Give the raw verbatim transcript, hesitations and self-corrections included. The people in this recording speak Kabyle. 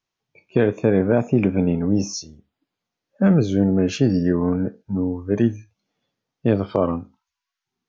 Tekker terbaɛt i lebni n wis-i, amzun mačči d yiwen n ubrid i ḍefren.